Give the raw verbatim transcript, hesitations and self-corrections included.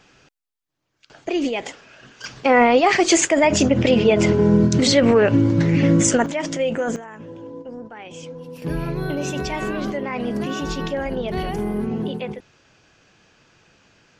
Привет. Я хочу сказать тебе привет, вживую, смотря в твои глаза, улыбаясь. Но сейчас между нами тысячи километров, и это